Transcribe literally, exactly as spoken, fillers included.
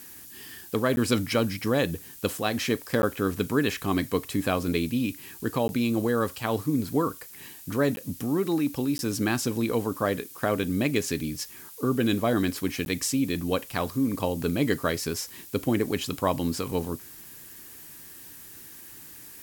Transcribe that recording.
The writers of Judge Dredd, the flagship character of the British comic book two thousand A D, recall being aware of Calhoun's work. Dredd brutally polices massively overcrowded megacities, urban environments which had exceeded what Calhoun called the mega-crisis, the point at which the problems of over...